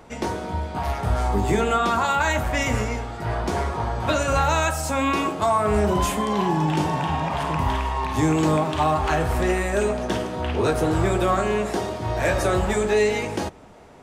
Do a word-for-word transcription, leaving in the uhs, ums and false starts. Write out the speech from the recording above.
Well, you know how I feel, blossom on the tree. You know how I feel, well, it's a new dawn, it's a new day.